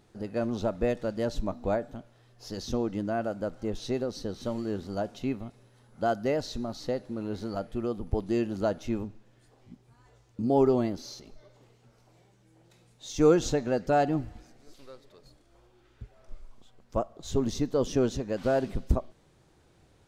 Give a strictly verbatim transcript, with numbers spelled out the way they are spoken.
Declaramos aberta a décima quarta sessão ordinária da terceira sessão legislativa da décima sétima legislatura do Poder Legislativo Moroense. Senhor secretário, solicito ao senhor secretário que